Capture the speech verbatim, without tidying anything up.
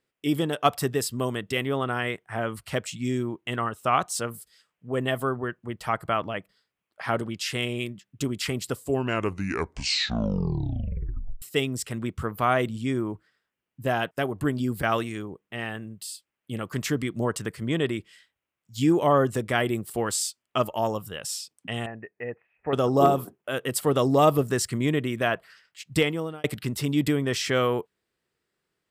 even up to this moment, Daniel and I have kept you in our thoughts of whenever we're, we talk about like, how do we change? Do we change the format of the episode? Things can we provide you that that would bring you value and, you know, contribute more to the community? You are the guiding force of all of this, and it's for the love. Uh, it's for the love of this community that Daniel and I could continue doing this show.